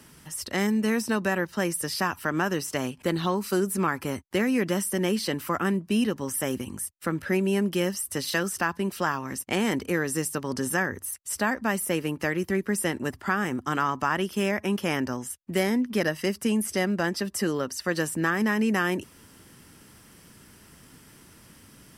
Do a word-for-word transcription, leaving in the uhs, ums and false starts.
And there's no better place to shop for Mother's Day than Whole Foods Market. They're your destination for unbeatable savings. From premium gifts to show-stopping flowers and irresistible desserts. Start by saving thirty-three percent with Prime on all body care and candles. Then get a fifteen-stem bunch of tulips for just nine ninety-nine.